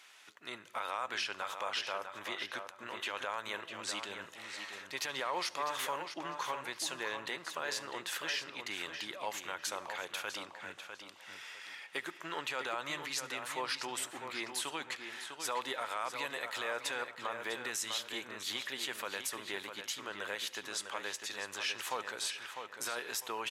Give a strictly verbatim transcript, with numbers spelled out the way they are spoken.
in arabische Nachbarstaaten wie Ägypten und Jordanien umsiedeln. Netanyahu sprach von unkonventionellen Denkweisen und frischen Ideen, die Aufmerksamkeit verdienten. Ägypten und Jordanien wiesen den Vorstoß umgehend zurück. Saudi-Arabien erklärte, man wende sich gegen jegliche Verletzung der legitimen Rechte des palästinensischen Volkes, sei es durch